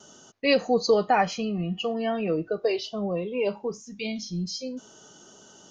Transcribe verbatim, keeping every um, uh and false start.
猎户座大星云中央有一个被称为猎户四边形星。